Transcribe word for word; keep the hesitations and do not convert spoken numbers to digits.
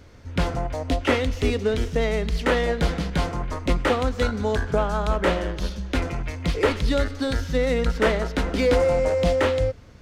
Can't feel the same strength and causing more problems. It's just a senseless game.